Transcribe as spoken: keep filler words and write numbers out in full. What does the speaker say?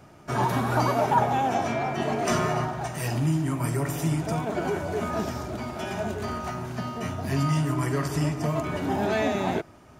El niño mayorcito. El niño mayorcito.